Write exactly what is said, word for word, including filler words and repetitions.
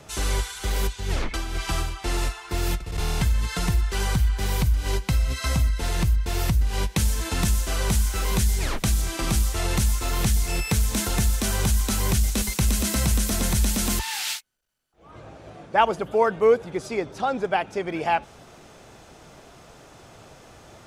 That was the Ford booth. You can see tons of activity happening.